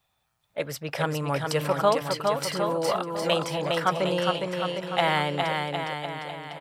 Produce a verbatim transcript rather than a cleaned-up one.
It was becoming, it was becoming more, difficult more difficult to, to, to maintain a company, company and, and, and, and